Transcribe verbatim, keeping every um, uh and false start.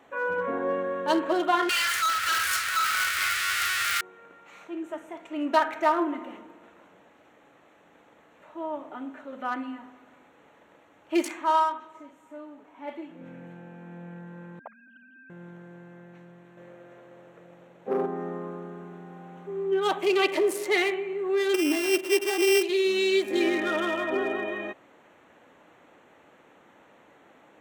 Uncle Vanya, things are settling back down again. Poor Uncle Vanya. His heart is so heavy. Nothing I can say will make it any easier.